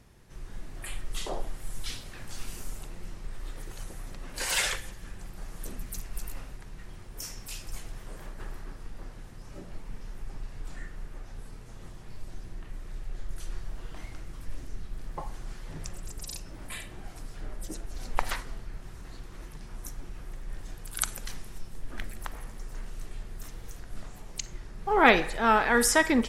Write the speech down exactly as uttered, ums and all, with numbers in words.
All right, uh, our second